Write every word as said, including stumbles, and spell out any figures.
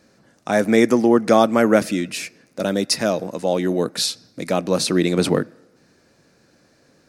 I have made the Lord God my refuge, that I may tell of all your works. May God bless the reading of his word.